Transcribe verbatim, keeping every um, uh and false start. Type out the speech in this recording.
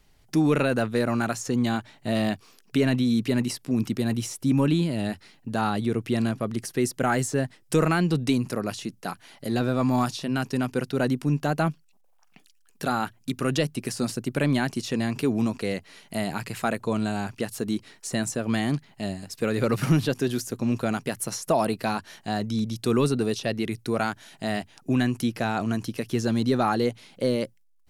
tour, davvero una rassegna eh, piena di, piena di spunti, piena di stimoli eh, da European Public Space Prize, tornando dentro la città. E l'avevamo accennato in apertura di puntata. Tra i progetti che sono stati premiati ce n'è anche uno che eh, ha a che fare con la piazza di Saint-Germain, eh, spero di averlo pronunciato giusto, comunque è una piazza storica eh, di, di Tolosa, dove c'è addirittura eh, un'antica, un'antica chiesa medievale, e